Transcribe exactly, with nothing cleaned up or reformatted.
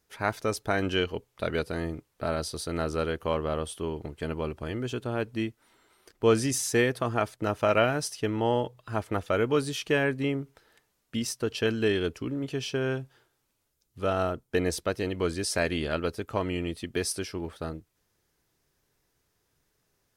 هفت از پنج خب طبیعتا این بر اساس نظر کاربراست و ممکنه بالا پایین بشه تا حدی. بازی سه تا هفت نفره است که ما هفت نفره بازیش کردیم، بیست تا چهل دقیقه طول میکشه و به نسبت یعنی بازی سریع. البته کامیونیتی بستشو گفتن